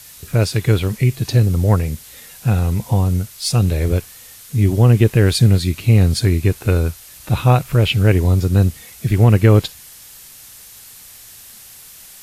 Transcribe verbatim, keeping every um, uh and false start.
The fast goes from eight to ten in the morning um, on Sunday, but you want to get there as soon as you can so you get the, the hot, fresh, and ready ones. And then if you want to go to